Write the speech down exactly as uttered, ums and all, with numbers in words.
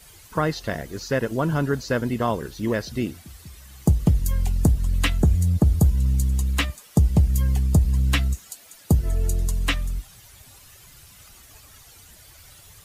Price tag is set at one hundred seventy dollars U S D.